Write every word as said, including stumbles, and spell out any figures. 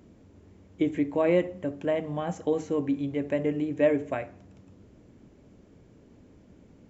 If required, the plan must also be independently verified.